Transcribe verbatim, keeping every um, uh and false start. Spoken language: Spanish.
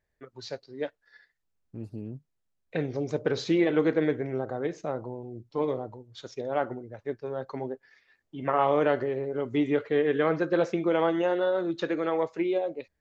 me puse a estudiar. Uh-huh. Entonces, pero sí, es lo que te meten en la cabeza con todo, la sociedad, la comunicación, todo es como que... Y más ahora que los vídeos que levántate a las cinco de la mañana, dúchate con agua fría, que